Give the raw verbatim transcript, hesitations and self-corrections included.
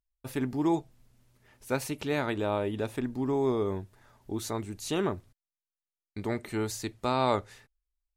a fait le boulot. Ça c'est clair, il a, il a fait le boulot euh, au sein du team. Donc euh, c'est pas,